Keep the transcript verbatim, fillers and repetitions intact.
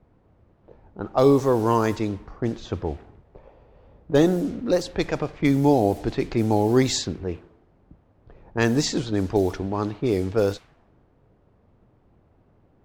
An overriding principle. Then let's pick up a few more, particularly more recently. And this is an important one here in verse